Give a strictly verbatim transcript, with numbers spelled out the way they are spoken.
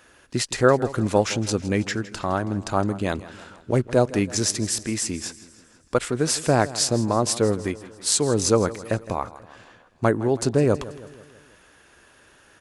These terrible convulsions of nature, time and time again, wiped out the existing species. But for this fact, some monster of the Saurozoic epoch might rule today up